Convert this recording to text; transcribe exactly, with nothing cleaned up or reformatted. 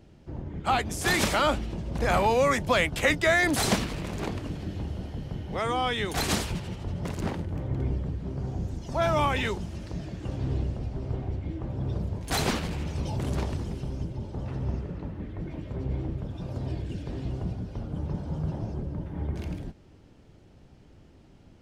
Hide and seek, huh? Yeah, well, what are we playing, kid games? Where are you? Where are you?